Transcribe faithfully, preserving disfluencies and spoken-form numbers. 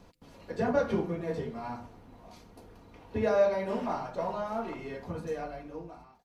အကြမ်းဖက်ဖြိုခွင်းတဲ့အချိန်မှာတရားရဂိုင်နှုန်းမှာအကြောင်းသားတွေရဲ့ခုနှစ်ဆယ်ရာခိုင်နှုန်းက